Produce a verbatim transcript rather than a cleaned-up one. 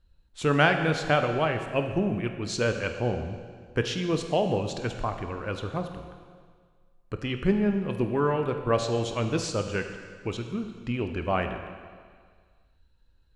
Sir Magnus had a wife of whom it was said at home that she was almost as popular as her husband. But the opinion of the world at Brussels on this subject was a good deal divided.